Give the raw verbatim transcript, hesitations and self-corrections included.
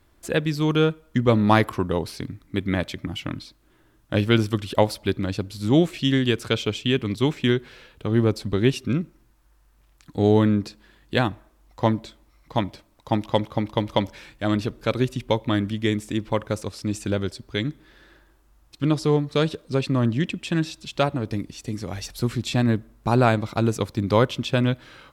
Episode über Microdosing mit Magic Mushrooms. Ich will das wirklich aufsplitten, weil ich habe so viel jetzt recherchiert und so viel darüber zu berichten. Und ja, kommt, kommt, kommt, kommt, kommt, kommt, kommt. Ja, man, ich habe gerade richtig Bock, meinen VGains.de Podcast aufs nächste Level zu bringen. Ich bin noch so, soll ich, soll ich einen neuen YouTube-Channel starten? Aber ich denke ich denk so, ah, ich habe so viel Channel, baller einfach alles auf den deutschen Channel.